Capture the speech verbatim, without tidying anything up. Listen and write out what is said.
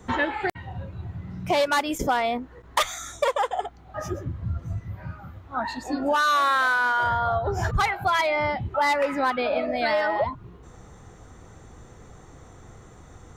Okay, Maddie's flying. Oh, she sees wow! Point flyer, where is Maddie in the air?